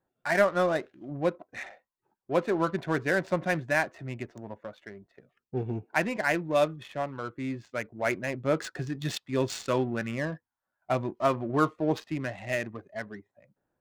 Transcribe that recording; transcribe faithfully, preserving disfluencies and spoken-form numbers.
I don't know, like, what what's it working towards there? And sometimes that, to me, gets a little frustrating, too. Mm-hmm. I think I love Sean Murphy's, like, White Knight books because it just feels so linear of, of we're full steam ahead with everything.